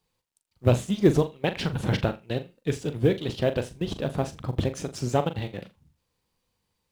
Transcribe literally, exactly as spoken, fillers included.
Was Sie gesunden Menschenverstand nennen, ist in Wirklichkeit das Nichterfassen komplexer Zusammenhänge.